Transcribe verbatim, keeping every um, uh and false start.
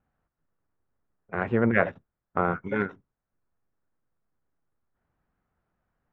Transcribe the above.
อ่าครีมกันแดดอ่า